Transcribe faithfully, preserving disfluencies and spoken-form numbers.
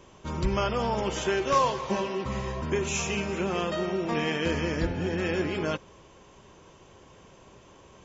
منو صدا کن بشین روونه بری من